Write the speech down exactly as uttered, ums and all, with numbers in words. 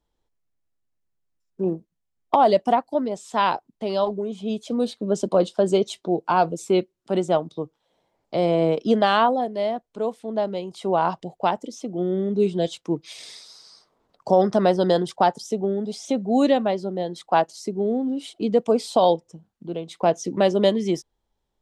Sim. Olha, para começar, tem alguns ritmos que você pode fazer, tipo, ah, você, por exemplo, eh, inala, né, profundamente o ar por quatro segundos, né, tipo, conta mais ou menos quatro segundos, segura mais ou menos quatro segundos e depois solta durante quatro segundos, mais ou menos isso.